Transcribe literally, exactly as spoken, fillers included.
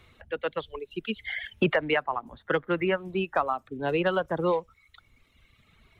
de tots els municipis i també a Palamós. Però podríem dir que la primavera i la tardor